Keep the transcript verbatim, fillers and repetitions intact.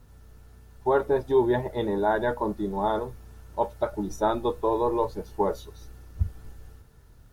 Fuertes lluvias en el área continuaron obstaculizando todos los esfuerzos.